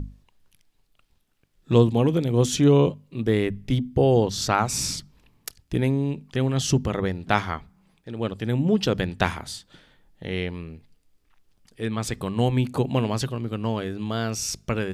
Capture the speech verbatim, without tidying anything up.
Los modelos de negocio de tipo SaaS tienen, tienen una super ventaja. Bueno, tienen muchas ventajas. Eh, es más económico. Bueno, más económico no, es más predecible.